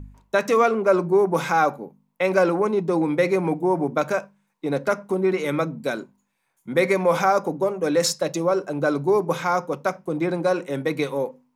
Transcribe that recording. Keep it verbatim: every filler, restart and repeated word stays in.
tatewal ngal goobo haako e ngal woni dow mbege mo goobo baka ina takkodiri e maggal. Mbege mo haako gonɗo les tatewal ngal goobo haako takkodirngal e mbege o.